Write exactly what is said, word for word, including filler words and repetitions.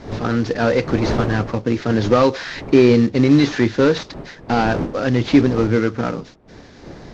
fund, our equities fund, our property fund as well, in an industry first, uh, an achievement that we're very, very proud of.